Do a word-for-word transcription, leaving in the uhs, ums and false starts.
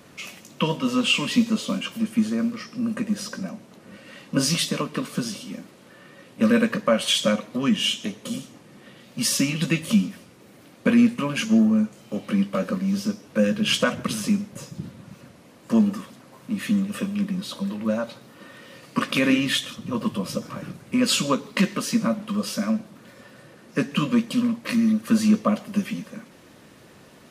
Todas as solicitações que lhe fizemos, nunca disse que não. Mas isto era o que ele fazia. Ele era capaz de estar hoje aqui e sair daqui para ir para Lisboa ou para ir para a Galiza, para estar presente, pondo, enfim, a família em segundo lugar, porque era isto, é o doutor Sampaio. É a sua capacidade de doação a tudo aquilo que fazia parte da vida.